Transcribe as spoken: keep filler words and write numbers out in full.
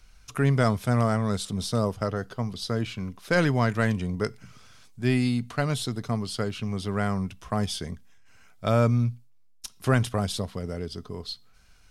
Greenbaum, fellow analyst, and myself had a conversation, fairly wide-ranging, but the premise of the conversation was around pricing, um, for enterprise software, that is, of course.